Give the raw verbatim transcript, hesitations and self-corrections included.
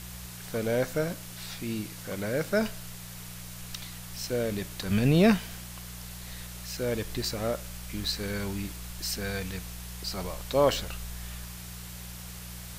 ثلاثة في ثلاثة سالب تمانية سالب تسعة يساوي سالب سبعتاشر.